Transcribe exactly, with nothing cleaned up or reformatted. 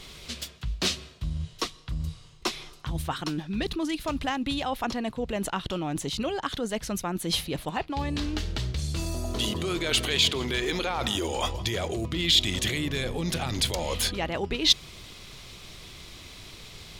Aufwachen mit Musik von Plan B auf Antenne Koblenz achtundneunzig null, acht Uhr sechsundzwanzig, vier vor halb neun. Die Bürgersprechstunde im Radio. Der O B steht Rede und Antwort. Ja, der O B steht